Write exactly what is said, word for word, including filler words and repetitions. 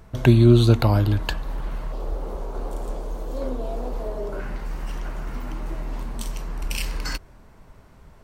To use the toilet.